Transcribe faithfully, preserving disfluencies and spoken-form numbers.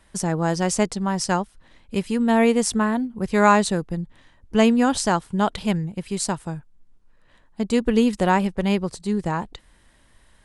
As I was, I said to myself, if you marry this man, with your eyes open, blame yourself, not him, if you suffer. I do believe that I have been able to do that.